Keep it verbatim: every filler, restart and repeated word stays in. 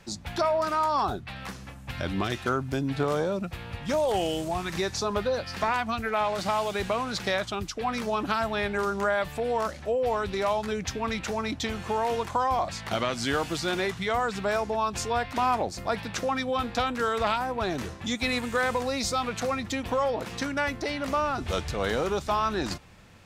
is going on? At Mike Urban Toyota, you'll want to get some of this. five hundred dollars holiday bonus cash on twenty-one Highlander and RAV four or the all-new twenty twenty-two Corolla Cross. How about zero percent A P Rs available on select models, like the twenty-one Tundra or the Highlander. You can even grab a lease on the twenty-two Corolla, two nineteen a month. The Toyota-thon is